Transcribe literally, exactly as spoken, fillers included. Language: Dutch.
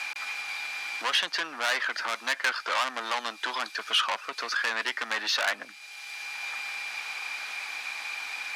Washington weigert hardnekkig de arme landen toegang te verschaffen tot generieke medicijnen.